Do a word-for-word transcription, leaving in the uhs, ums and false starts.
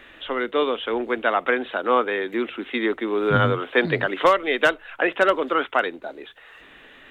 sobre todo, según cuenta la prensa, ¿no?, de, de un suicidio que hubo de un adolescente en California y tal, han instalado controles parentales.